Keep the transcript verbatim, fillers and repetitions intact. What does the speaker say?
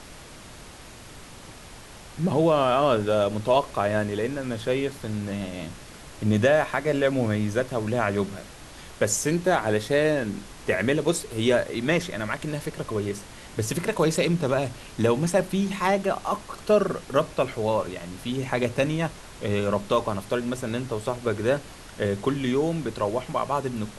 ما هو اه ده متوقع يعني، لان انا شايف ان ان ده حاجه لها مميزاتها ولها عيوبها. بس انت علشان تعملها، بص هي ماشي انا معاك انها فكره كويسه، بس فكره كويسه امتى بقى؟ لو مثلا في حاجه اكتر رابطه الحوار، يعني في حاجه تانية آه، رابطاك. هنفترض مثلا ان انت وصاحبك ده آه، كل يوم بتروحوا مع بعض من